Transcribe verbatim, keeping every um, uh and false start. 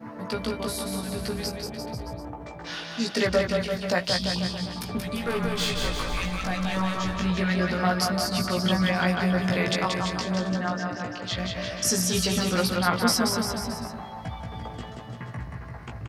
Toto posunúť do toho že treba byť taký vnímajúci, že prídeme do domácnosti, pozrieme aj budeme preč, ale treba byť naozaj taký, že sa s dieťaťom rozprávame.